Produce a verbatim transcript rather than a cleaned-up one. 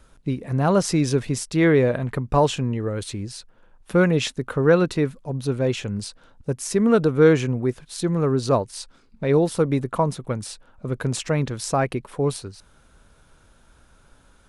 The analyses of hysteria and compulsion neuroses furnish the correlative observations that similar diversion with similar results may also be the consequence of a constraint of psychic forces.